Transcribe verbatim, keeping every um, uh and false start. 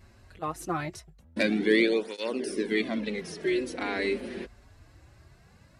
last night? I'm very overwhelmed. It's a very humbling experience. I